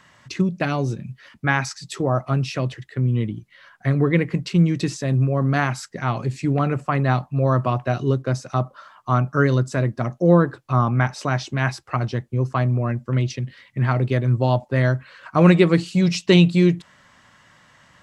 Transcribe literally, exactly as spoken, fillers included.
two thousand masks to our unsheltered community. And we're going to continue to send more masks out. If you want to find out more about that, look us up on uriel etzedek dot org um, slash mask project. You'll find more information and how to get involved there. I want to give a huge thank you